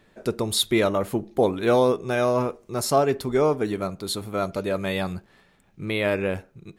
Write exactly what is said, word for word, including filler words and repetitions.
Att de spelar fotboll. Jag, när, jag, när Sarri tog över Juventus så förväntade jag mig en mer